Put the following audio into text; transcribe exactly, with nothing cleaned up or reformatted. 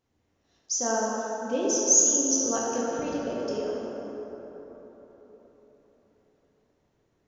So, this seems like a pretty big deal.